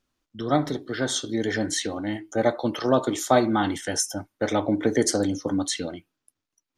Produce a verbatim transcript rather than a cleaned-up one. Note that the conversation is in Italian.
Durante il processo di recensione verrà controllato il file manifest per la completezza delle informazioni.